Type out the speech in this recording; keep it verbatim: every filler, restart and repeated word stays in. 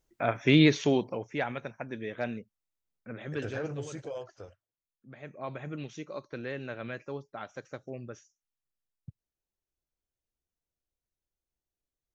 يبقى في صوت او في عامه حد بيغني. انا بحب انت بتحب الجاز اللي هو ال- الموسيقى اكتر؟ بحب اه بحب الموسيقى اكتر، اللي هي النغمات اللي هو بتاع الساكسفون بس.